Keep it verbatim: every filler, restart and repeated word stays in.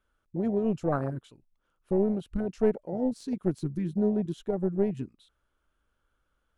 We will try, Axel, for we must penetrate all secrets of these newly discovered regions.